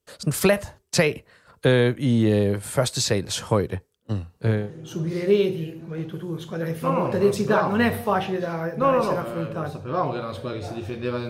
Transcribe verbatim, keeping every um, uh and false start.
sådan fladt tag øh, i øh, første sals højde. Mm. Eh. Subire reti, come hai detto tu, una squadra che fa no, molta densità, no, non è facile da, da no, essere no, affrontata. Sapevamo che era una squadra che si difendeva